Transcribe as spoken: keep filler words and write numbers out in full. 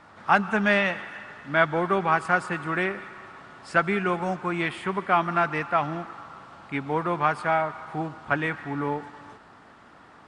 अंत में मैं बोडो भाषा से जुड़े सभी लोगों को ये शुभकामना देता हूँ कि बोडो भाषा खूब फले फूलो।